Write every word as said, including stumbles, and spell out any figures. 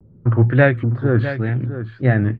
Popüler kültürü aşılayan yani